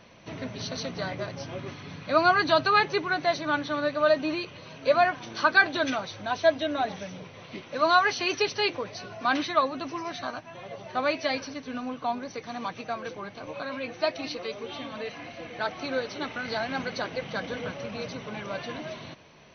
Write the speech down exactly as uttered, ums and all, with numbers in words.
একটা বিশ্বাসের জায়গা আছে এবং আমরা যতবার ত্রিপুরাতে আসি মানুষ আমাদেরকে বলে দিদি এবার থাকার জন্য আসুন, আসার জন্য আসবেন না, এবং আমরা সেই চেষ্টাই করছি। মানুষের অভূতপূর্ব সাড়া, সবাই চাইছে যে তৃণমূল কংগ্রেস এখানে মাটি কামড়ে পড়ে থাকুক, আর আমরা এক্স্যাক্টলি সেটাই করছি। আমাদের প্রার্থী রয়েছেন, আপনারা জানেন আমরা চারটে চারজন প্রার্থী দিয়েছি উপনির্বাচনে।